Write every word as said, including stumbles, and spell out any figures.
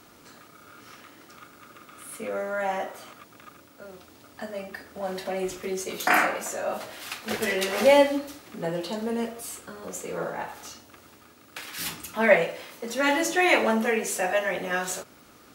See where we're at. Oh. I think one twenty is pretty safe to say, so we'll put it in again, another ten minutes, and we'll see where we're at. Alright, it's registering at one thirty-seven right now, so